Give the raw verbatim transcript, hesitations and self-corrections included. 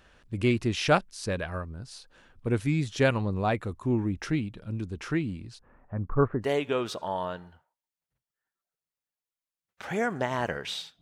"The gate is shut," said Aramis, "but if these gentlemen like a cool retreat under the trees and perfect..." Day goes on. Prayer matters.